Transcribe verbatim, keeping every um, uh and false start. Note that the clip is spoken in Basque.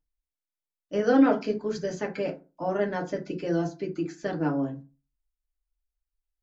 Edonork ikus dezake horren atzetik edo azpitik zer dagoen.